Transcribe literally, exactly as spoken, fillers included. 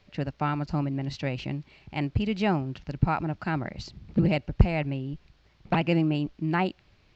to the Farmers Home Administration, and Peter Jones of the Department of Commerce, who had prepared me by giving me night